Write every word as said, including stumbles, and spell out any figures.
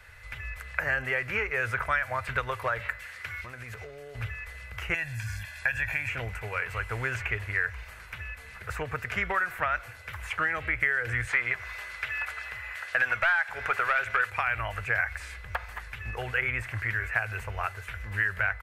And the idea is the client wants it to look like one of these old kids' educational toys, like the WizKid here. So we'll put the keyboard in front, screen will be here as you see, and in the back we'll put the Raspberry Pi and all the jacks. The old eighties computers had this a lot, this rear back